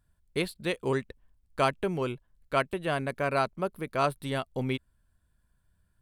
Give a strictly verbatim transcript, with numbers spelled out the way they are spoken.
ਇਸ ਦੇ ਉਲਟ ਘੱਟ ਮੁੱਲ, ਘੱਟ ਜਾਂ ਨਕਾਰਾਤਮਕ ਵਿਕਾਸ ਦੀਆਂ ਉਮੀਦਾਂ